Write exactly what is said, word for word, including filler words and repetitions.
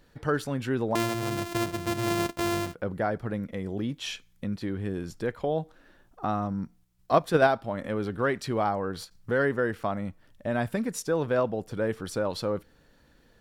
personally drew the line of a guy putting a leech into his dick hole. Um, up to that point, it was a great two hours. Very, very funny. And I think it's still available today for sale. So if